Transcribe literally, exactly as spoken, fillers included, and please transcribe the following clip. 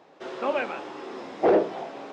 Dov'è va?